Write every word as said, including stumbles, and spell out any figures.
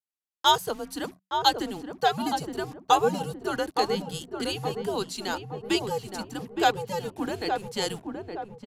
ఆ సంవత్సరం అతను తమిళ చిత్రం అవళూరు తొడర్కథైకి రీమేక్ గా వచ్చిన బెంగాలీ చిత్రం కబితాలో కూడా నటించారు.